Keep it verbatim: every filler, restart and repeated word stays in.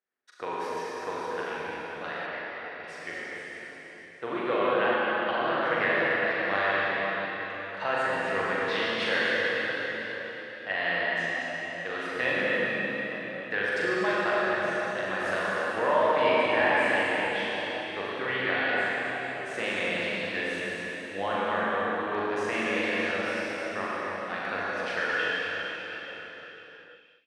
Ghost, ghost hunting, like, experience. So we go, and I, I'll never forget it. Like, my cousin drove a Jeep Cherokee, and it was him and there's two of my cousins and myself. We're all the exact same age. So three guys, same age, in this one car who was the same age as us from my cousin's church.